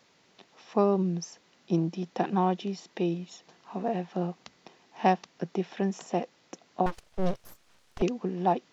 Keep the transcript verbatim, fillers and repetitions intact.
firms in the technology space however have A different set of threats they would like